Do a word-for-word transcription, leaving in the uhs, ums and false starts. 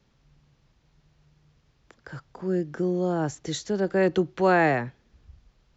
какой глаз ты что такая тупая